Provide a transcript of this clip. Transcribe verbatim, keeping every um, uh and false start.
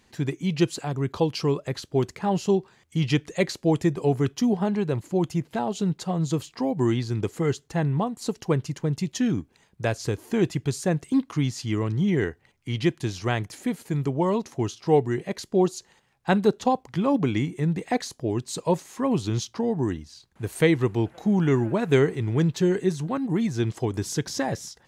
To the Egypt's Agricultural Export Council, Egypt exported over two hundred forty thousand tons of strawberries in the first ten months of twenty twenty-two. That's a thirty percent increase year on year. Egypt is ranked fifth in the world for strawberry exports and the top globally in the exports of frozen strawberries. The favorable cooler weather in winter is one reason for this success.